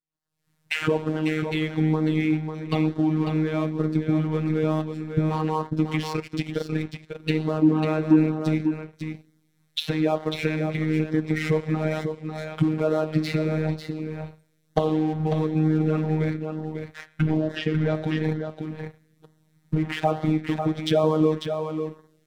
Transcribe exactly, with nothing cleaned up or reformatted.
अपने एक मन ही अनुकूल बन गया, प्रतिकूल बन गया, नानात्व की सृष्टि करने। एक बार महाराज जनक जी सैया पर शयन किए थे, स्वप्न आया, उनका राज्य छीन गया और वो बहुत निर्धन हो गए, मोक्ष व्याकुल है, भिक्षा की तो कुछ चावल और चावल और